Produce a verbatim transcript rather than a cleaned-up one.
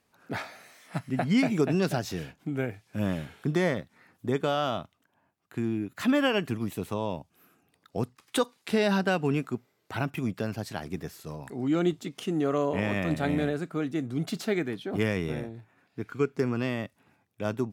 이 얘기거든요, 사실. 네. 네. 근데 내가 그 카메라를 들고 있어서 어떻게 하다 보니 그 바람피고 있다는 사실을 알게 됐어. 우연히 찍힌 여러 예, 어떤 장면에서 예. 그걸 이제 눈치채게 되죠. 예, 예. 네. 근데 그것 때문에라도